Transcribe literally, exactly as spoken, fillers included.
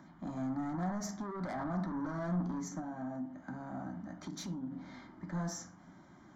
And another skill that I want to learn is uh, uh, teaching, because